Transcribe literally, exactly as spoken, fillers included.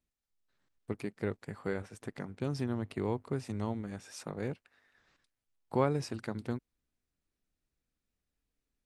porque creo que juegas este campeón, si no me equivoco, y si no me haces saber cuál es el campeón.